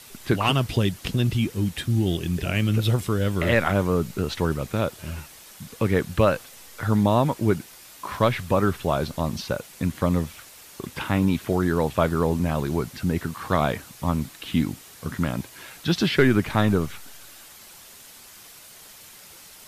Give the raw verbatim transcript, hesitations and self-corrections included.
To Lana cl- played Plenty O'Toole in Diamonds Are Forever. And I have a, a story about that. Yeah. Okay, but her mom would crush butterflies on set in front of tiny four-year-old, five-year-old Natalie Wood to make her cry on cue or command. Just to show you the kind of